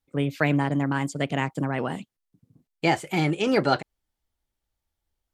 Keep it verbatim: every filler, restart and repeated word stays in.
frame that in their mind so they can act in the right way. Yes. And in your book,